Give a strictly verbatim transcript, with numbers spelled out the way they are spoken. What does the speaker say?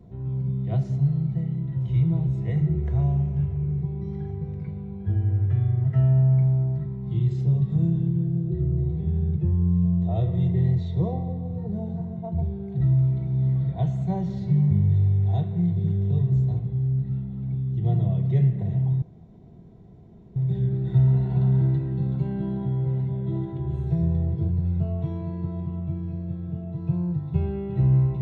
休んできませんか。急ぐ旅でしょうな、優しい旅人さん。今のは玄太よ。